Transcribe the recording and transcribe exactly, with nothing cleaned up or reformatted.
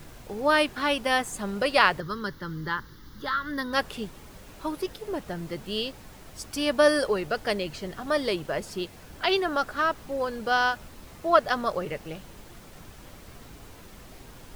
ꯋꯥꯏ-ꯐꯥꯏꯗ ꯁꯝꯕ ꯌꯥꯗꯕ ꯃꯇꯝꯗ ꯌꯥꯝꯅ ꯉꯛꯈꯤ꯫ ꯍꯧꯖꯤꯛꯀꯤ ꯃꯇꯝꯗꯗꯤ ꯁ꯭ꯇꯦꯕꯜ ꯑꯣꯏꯕ ꯀꯅꯦꯛꯁꯟ ꯑꯃ ꯂꯩꯕ ꯑꯁꯤ ꯑꯩꯅ ꯃꯈꯥ ꯄꯣꯟꯕ ꯄꯣꯠ ꯑꯃ ꯑꯣꯏꯔꯛꯂꯦ꯫